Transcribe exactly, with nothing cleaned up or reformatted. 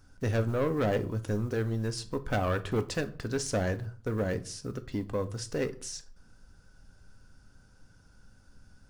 They have no right within their municipal power to attempt to decide the rights of the people of the states.